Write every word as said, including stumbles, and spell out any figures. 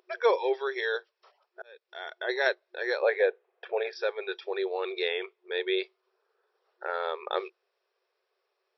I'm gonna go over here. Uh, I got I got like a twenty-seven to twenty-one game maybe. Um, I'm